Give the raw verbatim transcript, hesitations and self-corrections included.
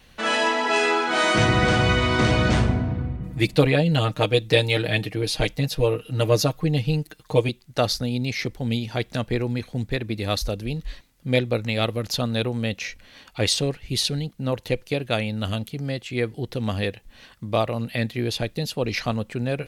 Վիկտորիայի նահանգապետ Դենիել Էնդրյուս հայտնեց, որ նվազագույնը հինգ կովիդ տասնինը շփումի հայտնաբերումի խումբեր պիտի հաստատվին Մելբուրնի արվարձաններում մեջ այսօր հիսունհինգ նոր դեպքեր կային նահանգի մեջ եւ ութ մահեր։ Բարոն Էնդրյուս հայտնեց, որ իշխանություններ